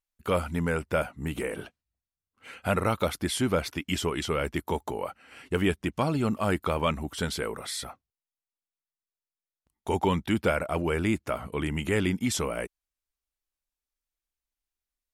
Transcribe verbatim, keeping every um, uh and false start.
poika nimeltä Miguel. Hän rakasti syvästi isoisoäiti Kokoa ja vietti paljon aikaa vanhuksen seurassa. Kokon tytär Abuelita oli Miguelin isoäiti.